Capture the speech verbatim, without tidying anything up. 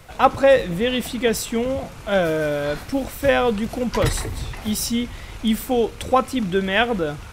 Après vérification, euh, pour faire du compost, ici, il faut trois types de merde.